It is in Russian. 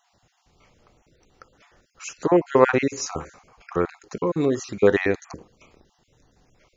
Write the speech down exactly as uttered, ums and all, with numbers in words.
Что говорится про электронную сигарету?